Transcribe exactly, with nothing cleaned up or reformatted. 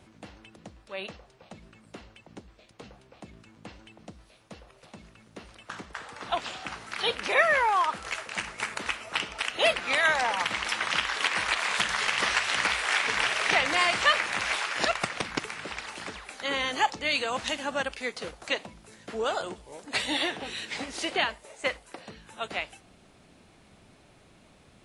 Wait. Oh, good girl. Good girl. Okay, Meg, up. Up. And up. There you go. Peg, how about up here, too? Good. Whoa. Sit down. Sit. Okay.